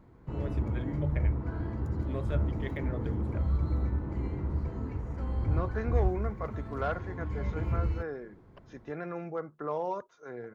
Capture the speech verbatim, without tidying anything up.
como decir, del mismo género. No sé a ti qué género te gusta. No tengo uno en particular, fíjate, soy más de... Si tienen un buen plot, eh,